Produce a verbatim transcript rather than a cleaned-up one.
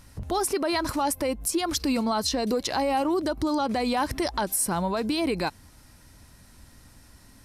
После Баян хвастает тем, что ее младшая дочь Айару доплыла до яхты от самого берега.